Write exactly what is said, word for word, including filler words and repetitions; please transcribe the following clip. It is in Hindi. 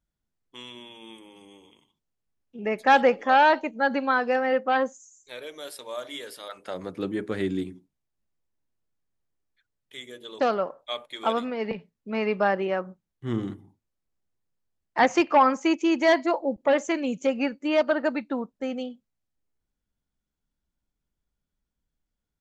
हम्म। देखा चलो देखा अब। कितना दिमाग है मेरे पास। अरे मैं सवाल ही आसान था, मतलब ये पहेली। ठीक है चलो। चलो आपकी अब बारी। मेरी मेरी बारी अब। हम्म। ऐसी कौन सी चीज है जो ऊपर से नीचे गिरती है पर कभी टूटती नहीं?